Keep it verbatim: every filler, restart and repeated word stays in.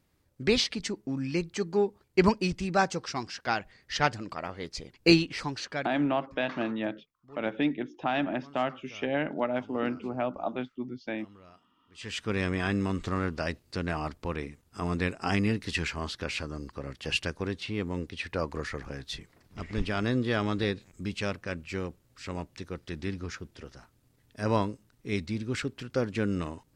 বেশ কিছু উল্লেখযোগ্য এবং ইতিবাচক সংস্কার সাধন করা হয়েছে। এই সংস্কার I am not Batman yet, but I think it's time I start to share what I've learned to help others do the same. বিশেষ করে আমি আইন মন্ত্রণালয়ের দায়িত্ব নেওয়ার পরে আমাদের আইনের কিছু সংস্কার সাধন করার চেষ্টা করেছি এবং কিছুটা অগ্রসর হয়েছি। আপনি জানেন যে আমাদের বিচার কার্য সমাপ্তি করতে দীর্ঘসূত্রতা, এবং এই দীর্ঘসূত্রতার জন্য